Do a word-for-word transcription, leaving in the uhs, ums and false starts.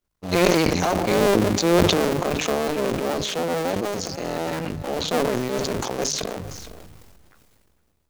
They help you to, to control your blood sugar levels and also reduce the cholesterol.